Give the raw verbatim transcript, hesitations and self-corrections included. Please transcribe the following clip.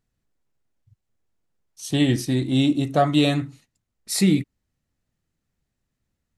Sí, sí, y, y también, sí,